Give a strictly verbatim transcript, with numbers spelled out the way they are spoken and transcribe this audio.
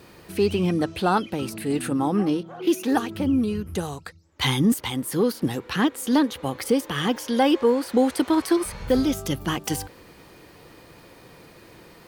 Feeding him the plant-based food from Omni, he's like a new dog. Pens, pencils, notepads, lunchboxes, bags, labels, water bottles. The list of factors...